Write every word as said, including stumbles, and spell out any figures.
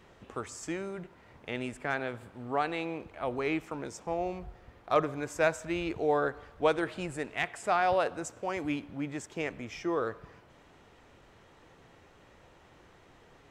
pursued and he's kind of running away from his home out of necessity, or whether he's in exile at this point, we, we just can't be sure.